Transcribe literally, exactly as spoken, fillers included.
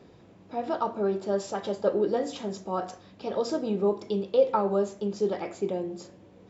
private operators such as the Woodlands Transport can also be roped in eight hours into the accident